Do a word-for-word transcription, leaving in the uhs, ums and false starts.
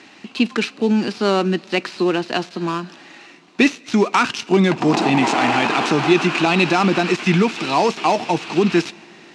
tief gesprungen ist er mit sechs so das erste Mal. Bis zu acht Sprünge pro Trainingseinheit absolviert die kleine Dame. Dann ist die Luft raus, auch aufgrund des